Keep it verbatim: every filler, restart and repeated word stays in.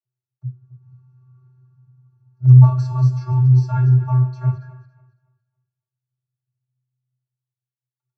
The box was thrown beside the armed truck.